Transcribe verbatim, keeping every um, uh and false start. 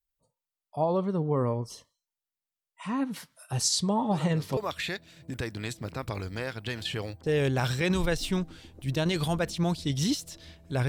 all over the world have a small handful. Au marché, détail donné ce matin par le maire James Cheron. C'est la rénovation du dernier grand bâtiment qui existe, la